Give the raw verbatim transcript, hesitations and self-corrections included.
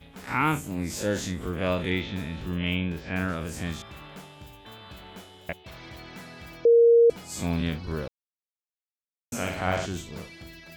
constantly searching for validation and to remain the center of attention. Sonia Brill. Psychiatrist